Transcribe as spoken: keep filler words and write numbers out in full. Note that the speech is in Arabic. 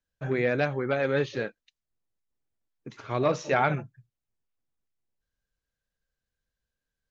ويا لهوي بقى يا باشا. خلاص يا عم.